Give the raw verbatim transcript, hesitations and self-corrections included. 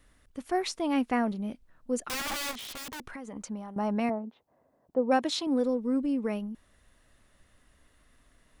The first thing I found in it was Armadale's shabby present to me on my marriage, the rubbishing little ruby ring.